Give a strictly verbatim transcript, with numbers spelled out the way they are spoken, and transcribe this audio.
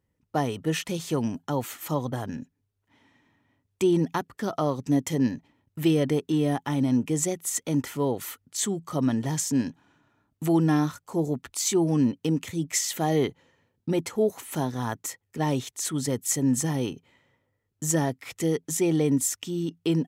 bei Bestechung auffordern. Den Abgeordneten werde er einen Gesetzentwurf zukommen lassen, wonach Korruption im Kriegsfall mit Hochverrat gleichzusetzen sei, sagte Selenskyj in